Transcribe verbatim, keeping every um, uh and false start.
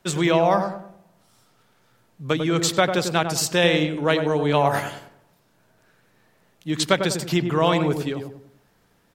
as we are, but you expect us not to stay right where we are. You expect us to keep growing with you.